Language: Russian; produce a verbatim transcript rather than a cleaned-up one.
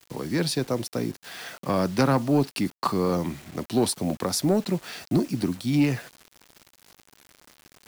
версия там стоит, доработки к плоскому просмотру, ну и другие